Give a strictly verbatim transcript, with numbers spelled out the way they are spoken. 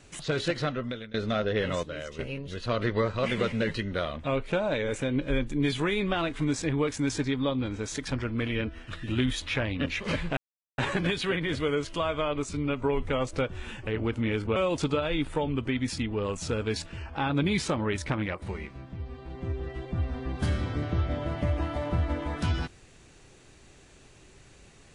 So six hundred million is neither here nor there. It's hardly, hardly worth noting down. Okay. Uh, Nisreen Malik, from the, who works in the City of London, says six hundred million loose change. Nisreen is with us. Clive Anderson, a broadcaster, uh, with me as well today from the B B C World Service. And the news summary is coming up for you.